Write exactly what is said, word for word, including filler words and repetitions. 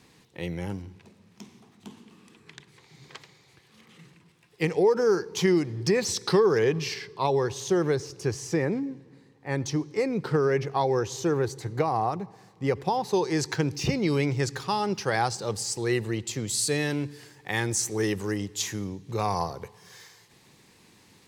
Amen. In order to discourage our service to sin and to encourage our service to God, the apostle is continuing his contrast of slavery to sin and slavery to God.